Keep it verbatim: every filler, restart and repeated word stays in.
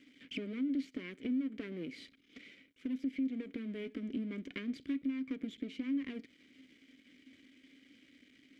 zolang de staat in lockdown is. Vanaf de vierde lockdownweek kan iemand aanspraak maken op een speciale uit...